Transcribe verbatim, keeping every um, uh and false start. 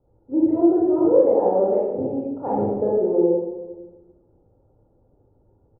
which was a genre that I was actually quite interested to